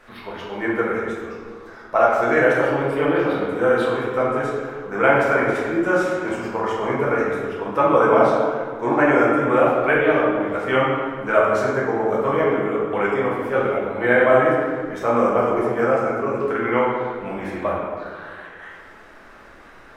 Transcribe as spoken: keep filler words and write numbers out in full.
sus correspondientes registros. Para acceder a estas subvenciones, las entidades solicitantes deberán estar inscritas en sus correspondientes registros, contando además con un año de antigüedad previa a la publicación de la presente convocatoria en el Boletín Oficial de la Comunidad de Madrid, estando además domiciliadas dentro del término municipal.